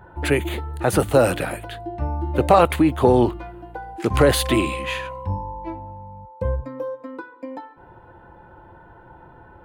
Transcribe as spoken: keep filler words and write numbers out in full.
trick has a third act, the part we call the prestige.